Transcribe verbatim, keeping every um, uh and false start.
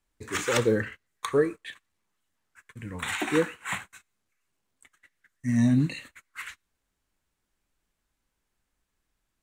Take this other crate, put it over here, and